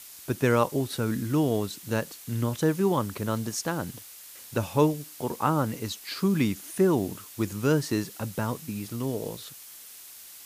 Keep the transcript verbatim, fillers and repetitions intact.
But there are also laws that not everyone can understand. The whole Quran is truly filled with verses about these laws.